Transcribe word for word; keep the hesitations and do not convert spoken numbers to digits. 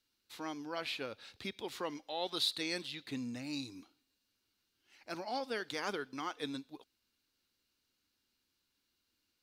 from Russia, people from all the stands you can name. And we're all there gathered, not in the